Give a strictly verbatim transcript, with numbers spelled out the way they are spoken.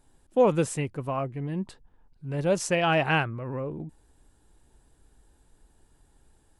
For the sake of argument, let us say I am a rogue.